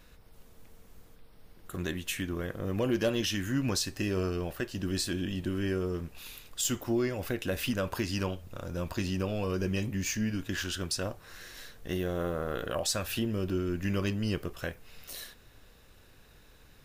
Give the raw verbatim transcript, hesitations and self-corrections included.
Comme d'habitude, ouais. Euh, moi, le dernier que j'ai vu, moi, c'était euh, en fait, il devait, se, il devait euh, secourir en fait la fille d'un président, d'un président euh, d'Amérique du Sud, quelque chose comme ça. Et euh, alors, c'est un film de d'une heure et demie à peu près.